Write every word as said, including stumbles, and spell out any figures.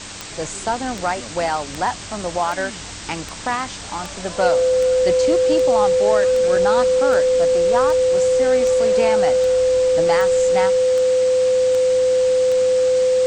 The southern right whale leapt from the water and crashed onto the boat. The two people on board were not hurt, but the yacht was seriously damaged. The mast snapped